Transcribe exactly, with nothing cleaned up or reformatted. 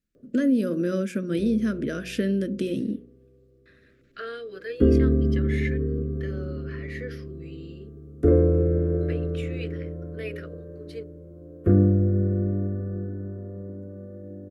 那你有没有什么印象比较深的电影？呃，我的印象比较深的还是属于美剧类的，我估计